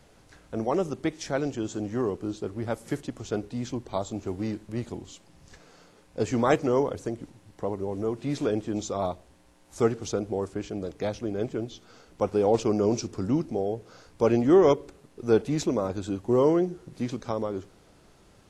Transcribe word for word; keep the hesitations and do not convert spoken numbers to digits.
And one of the big challenges in Europe is that we have fifty percent diesel passenger ve vehicles. As you might know, I think you probably all know, diesel engines are thirty percent more efficient than gasoline engines, but they're also known to pollute more. But in Europe, the diesel market is growing, the diesel car market